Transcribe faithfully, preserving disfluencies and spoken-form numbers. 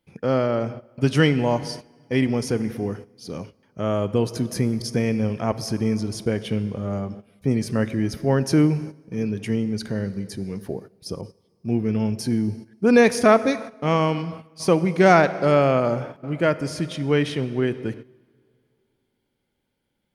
uh, the Dream lost eighty-one seventy-four. So uh, those two teams stand on opposite ends of the spectrum. Uh, Phoenix Mercury is four and two, and the Dream is currently two and four. So moving on to the next topic. Um, so we got uh, we got the situation with the